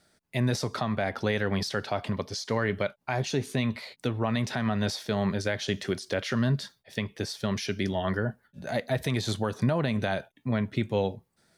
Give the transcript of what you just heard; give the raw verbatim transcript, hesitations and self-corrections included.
and this will come back later when we start talking about the story, but I actually think the running time on this film is actually to its detriment. I think this film should be longer. I, I think it's just worth noting that when people